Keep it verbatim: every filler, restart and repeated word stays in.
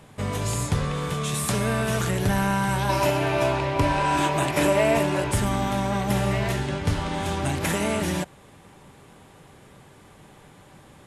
Je serai là, malgré le temps, malgré le